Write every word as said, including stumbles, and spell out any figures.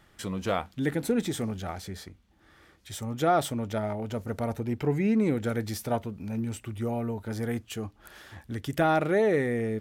Sono già? Le canzoni ci sono già, sì sì. Ci sono già, sono già, ho già preparato dei provini, ho già registrato nel mio studiolo casereccio le chitarre,